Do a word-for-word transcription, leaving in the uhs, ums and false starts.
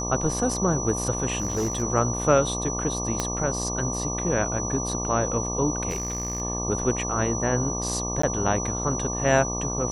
I possess my wits sufficiently to run first to Christie's press and secure a good supply of oatcake, with which I then sped like a hunted hare to her